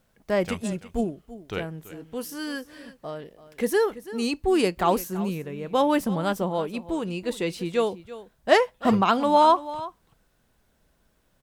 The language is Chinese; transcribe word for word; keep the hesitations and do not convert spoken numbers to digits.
对，就一步这样子，不是呃，可是你一步也搞死你了，也不知道为什么那时候一步你一个学期就，哎，很忙了哦。